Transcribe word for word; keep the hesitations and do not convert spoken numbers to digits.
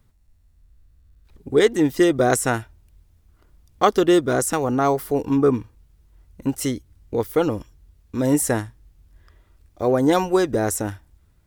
Wadi mfe ebaasa. Ɔtɔ do ebaasa wɔ n'awofo mba mu, nti wɔfrɛ no Mensa. Ɔwɔ nyɛmboa ebaasa.